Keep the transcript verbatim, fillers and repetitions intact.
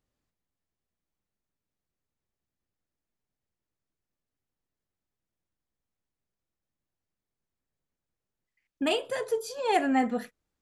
Nem tanto dinheiro, né?